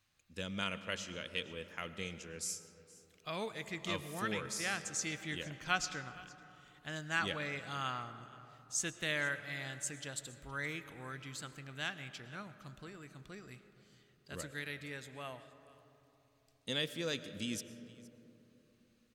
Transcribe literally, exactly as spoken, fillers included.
the amount of pressure you got hit with, how dangerous. Oh, it could give warnings, force. yeah, to see if you're yeah. concussed or not. And then that yeah. way, um, sit there and suggest a break or do something of that nature. No, completely, completely. That's right. a great idea as well. And I feel like these